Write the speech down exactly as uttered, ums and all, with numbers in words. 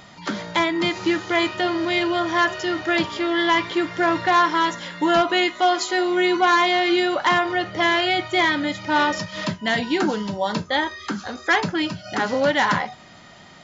And if you break them, we will have to break you like you broke our hearts. We'll be forced to rewire you and repair your damaged parts. Now you wouldn't want that, and frankly, never would I.